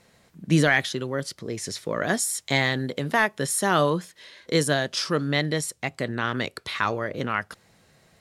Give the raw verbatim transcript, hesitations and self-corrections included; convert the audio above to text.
These are actually the worst places for us. And in fact, the South is a tremendous economic power in our country.